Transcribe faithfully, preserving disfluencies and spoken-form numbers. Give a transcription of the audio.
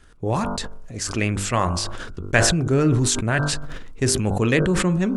"What?" exclaimed Franz. "The peasant girl who snatched his Mocoletto from him?"